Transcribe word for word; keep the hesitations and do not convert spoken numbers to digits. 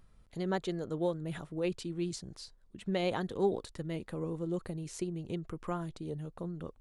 and imagine that the one may have weighty reasons, which may and ought to make her overlook any seeming impropriety in her conduct.